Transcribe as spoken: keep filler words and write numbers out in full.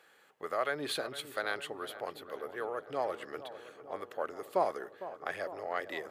Without any sense of financial responsibility or acknowledgement on the part of the father. I have no idea.